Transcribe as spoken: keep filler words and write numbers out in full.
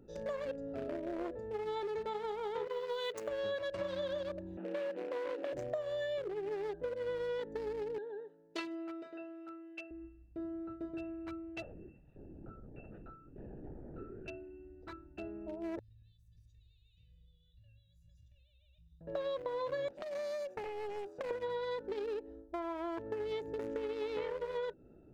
Christmas tree,